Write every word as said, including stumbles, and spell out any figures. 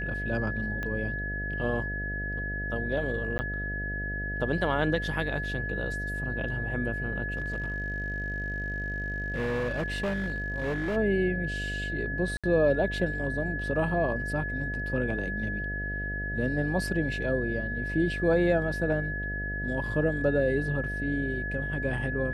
في الافلام عن الموضوع يعني. اه طب جامد والله. طب انت ما عندكش حاجه اكشن كده بس تتفرج عليها؟ بحب افلام الاكشن صراحه. آه، اكشن والله مش بص، الاكشن معظمه بصراحة انصحك ان انت تتفرج على اجنبي، لان المصري مش قوي يعني. في شوية مثلا مؤخرا بدأ يظهر فيه كام حاجة حلوة